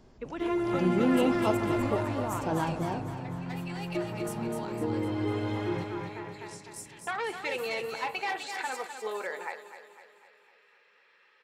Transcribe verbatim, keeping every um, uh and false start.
It would have to. Do you know how to cook salada? I feel like if you get sweet salad, not really fitting in. I think I was just kind of a floater in high school.